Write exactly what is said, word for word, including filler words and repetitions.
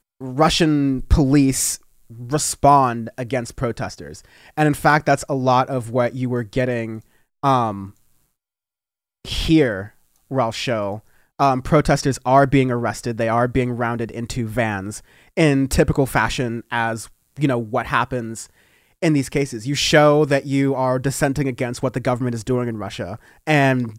Russian police respond against protesters. And in fact, that's a lot of what you were getting um, here, where I'll show. Um, protesters are being arrested. They are being rounded into vans in typical fashion as, you know, what happens in these cases. You show that you are dissenting against what the government is doing in Russia, and